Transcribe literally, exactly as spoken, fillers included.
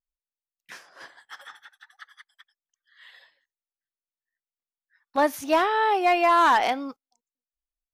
Let's, yeah, yeah, yeah. And